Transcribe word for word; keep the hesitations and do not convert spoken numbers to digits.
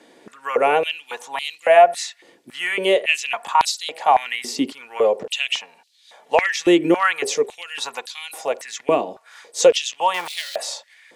Rhode Island with land grabs, viewing it as an apostate colony seeking royal protection, largely ignoring its recorders of the conflict as well, such as William Harris,